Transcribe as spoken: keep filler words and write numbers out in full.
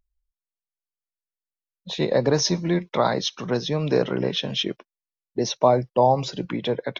She aggressively tries to resume their relationship, despite Tom's repeated attempts.